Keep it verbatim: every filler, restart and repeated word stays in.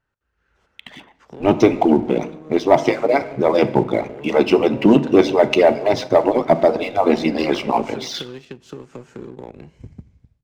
No te'n culpa, és la febre de l'època i la joventut és la que amb més calor apadrina les idees noves.